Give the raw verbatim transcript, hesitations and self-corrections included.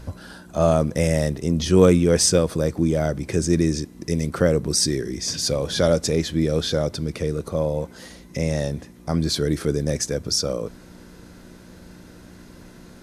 um, and enjoy yourself like we are, because it is an incredible series. So shout out to H B O, shout out to Michaela Coel, and I'm just ready for the next episode.